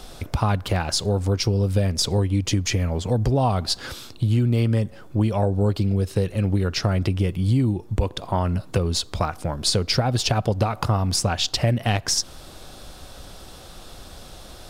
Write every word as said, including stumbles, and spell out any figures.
like podcasts or virtual events or YouTube channels or blogs, you name it, we are working with it and we are trying to get you booked on those platforms. So travis chappell dot com slash ten X